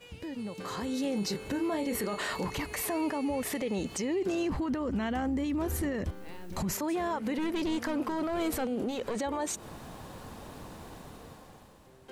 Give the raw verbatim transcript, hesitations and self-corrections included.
じゅっぷんの開演じゅっぷんまえですが、お客さんがもうすでにじゅうにんほど並んでいます。細谷ブルーベリー観光農園さんにお邪魔し